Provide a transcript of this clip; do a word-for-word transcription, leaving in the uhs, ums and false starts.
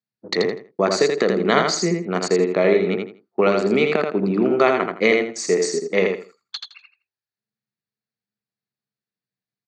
wa sekta binafsi na serikalini kulazimika kujiunga na N S S F.